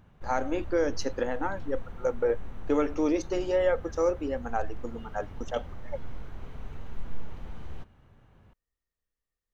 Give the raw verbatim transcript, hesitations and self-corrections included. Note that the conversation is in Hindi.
धार्मिक क्षेत्र है ना, या मतलब केवल टूरिस्ट ही है या कुछ और भी है? मनाली, कुल्लू मनाली कुछ आपको